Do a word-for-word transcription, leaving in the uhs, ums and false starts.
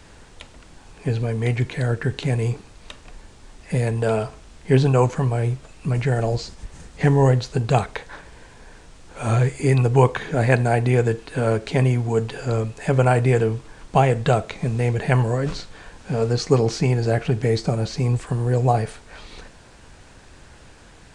Here's my major character, Kenny. And uh, here's a note from my, my journals. Hemorrhoids the duck. Uh, in the book, I had an idea that uh, Kenny would uh, have an idea to buy a duck and name it Hemorrhoids. Uh, this little scene is actually based on a scene from real life.